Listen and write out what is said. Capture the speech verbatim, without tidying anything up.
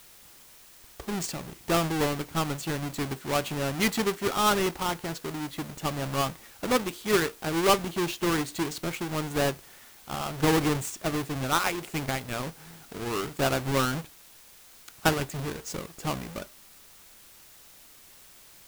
Please tell me down below in the comments here on YouTube. If you're watching it on YouTube, if you're on a podcast, go to YouTube and tell me I'm wrong. I'd love to hear it. I love to hear stories too, especially ones that uh, go against everything that I think I know or that I've learned. I'd like to hear it, so tell me. But